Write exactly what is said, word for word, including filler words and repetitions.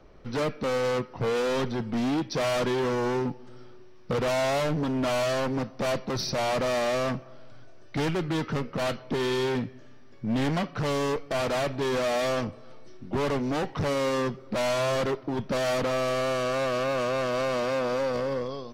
जप खोज विचार्यो राम नाम तत सारा किल बिख काटे निमख आराध्या गुरमुख पार उतारा।